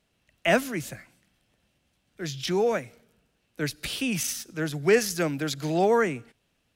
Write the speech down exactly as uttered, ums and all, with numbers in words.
everything. There's joy, there's peace, there's wisdom, there's glory.